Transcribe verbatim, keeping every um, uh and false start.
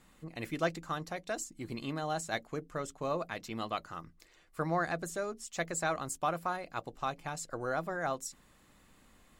And if you'd like to contact us, you can email us at quidprosquo at gmail dot com. For more episodes, check us out on Spotify, Apple Podcasts, or wherever else